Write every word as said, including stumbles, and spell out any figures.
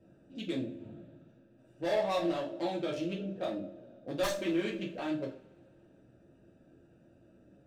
Ich bin Vorhaben auch engagieren kann. Und das benötigt einfach